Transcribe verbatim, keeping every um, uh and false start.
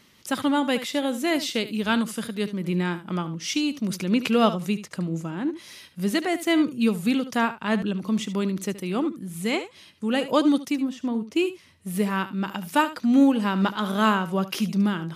צריך לומר בהקשר הזה שאיראן הופכת להיות מדינה, אמרנו, שיעית, מוסלמית, לא ערבית כמובן, וזה בעצם יוביל אותה עד למקום שבו היא נמצאת היום. זה, ואולי עוד מוטיב משמעותי, זה המאבק מול המערב או הקדמה.